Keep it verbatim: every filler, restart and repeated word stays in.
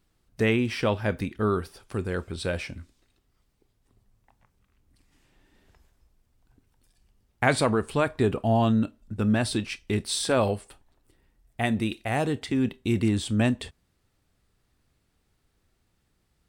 They shall have the earth for their possession. As I reflected on the message itself and the attitude it is meant